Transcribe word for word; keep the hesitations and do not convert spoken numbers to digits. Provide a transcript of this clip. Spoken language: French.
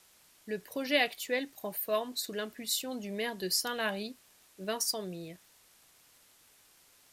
Le projet actuel prend forme sous l'impulsion du maire de Saint-Lary, Vincent Mir.